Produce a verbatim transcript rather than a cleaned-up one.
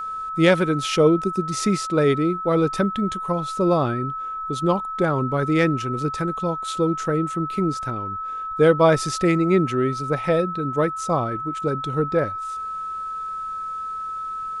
The evidence showed that the deceased lady, while attempting to cross the line, was knocked down by the engine of the ten o'clock slow train from Kingstown, thereby sustaining injuries of the head and right side which led to her death.